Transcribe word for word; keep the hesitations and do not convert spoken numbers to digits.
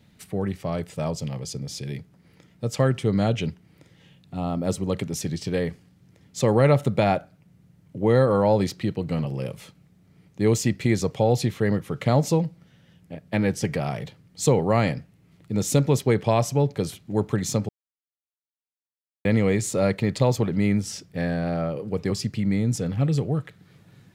forty-five thousand of us in the city. That's hard to imagine um, as we look at the city today. So right off the bat, where are all these people going to live? The O C P is a policy framework for council, and it's a guide. So Ryan, in the simplest way possible, because we're pretty simple. Anyways, uh, can you tell us what it means, uh, what the O C P means, and how does it work?